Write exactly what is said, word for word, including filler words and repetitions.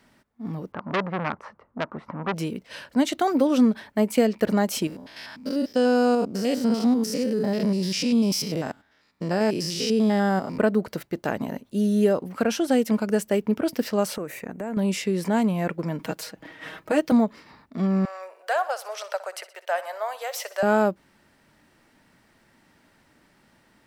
ну, там, бэ двенадцать, допустим, бэ девять, значит, он должен найти альтернативу. Это обязательно изучение себя, да, изучение продуктов питания. И хорошо за этим, когда стоит не просто философия, да, но еще и знания и аргументация. Поэтому, да, возможен такой тип питания, но я всегда